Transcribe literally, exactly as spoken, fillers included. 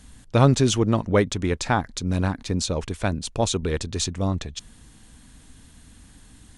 The hunters would not wait to be attacked and then act in self-defense, possibly at a disadvantage.